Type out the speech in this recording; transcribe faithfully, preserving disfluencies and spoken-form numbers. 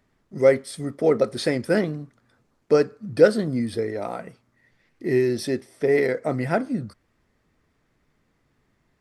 writes a report about the same thing, but doesn't use A I. Is it fair? I mean, how do you